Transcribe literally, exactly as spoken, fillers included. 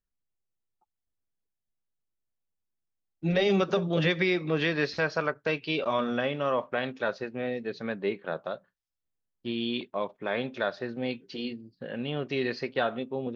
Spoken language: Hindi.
नहीं मतलब मुझे भी, मुझे जैसे ऐसा लगता है कि ऑनलाइन और ऑफलाइन क्लासेस में, जैसे मैं देख रहा था कि ऑफलाइन क्लासेस में एक चीज नहीं होती है, जैसे कि आदमी को, मुझे